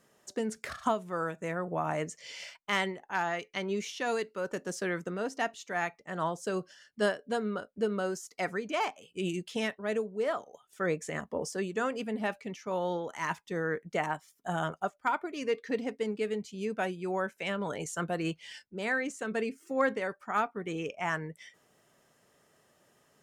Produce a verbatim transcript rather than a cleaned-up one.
husbands cover their wives, and uh, and you show it both at the sort of the most abstract and also the the the most everyday. You can't write a will, for example, so you don't even have control after death uh, of property that could have been given to you by your family. Somebody marries somebody for their property, and